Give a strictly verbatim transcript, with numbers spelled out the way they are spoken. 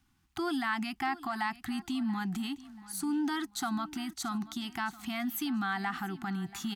तो लागेका कलाकृति मध्ये सुन्दर चमकले चम्किएका फ्यान्सी मालाहरू पनि थिए।